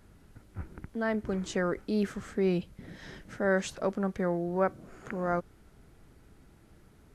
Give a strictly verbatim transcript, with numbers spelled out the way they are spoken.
nine point zero E for free. First, open up your web browser.